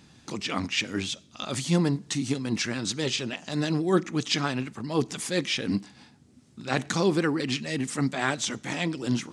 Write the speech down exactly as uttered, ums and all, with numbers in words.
junctures of human-to-human transmission, and then worked with China to promote the fiction that COVID originated from bats or pangolins